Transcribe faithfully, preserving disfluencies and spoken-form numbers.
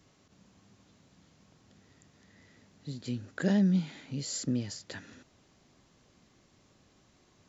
с деньками и с места